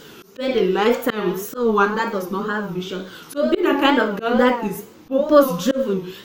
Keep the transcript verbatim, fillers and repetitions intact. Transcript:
spend a lifetime with someone that does not have vision. So be the kind of girl that is purpose driven,